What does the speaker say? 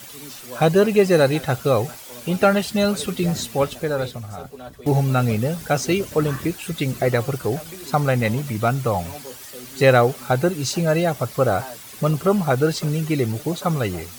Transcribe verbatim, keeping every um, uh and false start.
हादोर गेजेरारि थाखोआव इन्टारनेशनेल शुटिं स्पर्ट्स फेडारेशनहा बुहुमनाङैनो गासै अलिम्पिक शुटिं आयदाफोरखौ सामलायनायनि बिबान दं, जेराव हादोर इसिङारि आफादफोरा मोनफ्रोम हादोर सिंनि गेलेमुखौ सामलायो।